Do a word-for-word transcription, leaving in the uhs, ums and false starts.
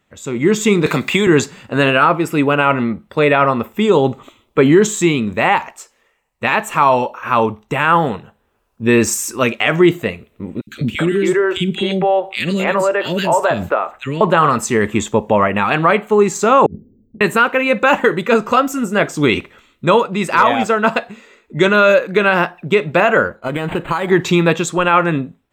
So you're seeing the computers, and then it obviously went out and played out on the field, but you're seeing that. That's how how down this, like everything, computers, computers people, people analytics, analytics, all that, all that stuff. They're all down on Syracuse football right now, and rightfully so. It's not going to get better because Clemson's next week. No, these yeah. Owlies are not gonna gonna get better against a Tiger team that just went out and